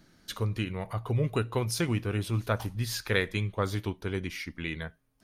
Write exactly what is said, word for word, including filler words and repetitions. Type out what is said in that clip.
discontinuo ha comunque conseguito risultati discreti in quasi tutte le discipline.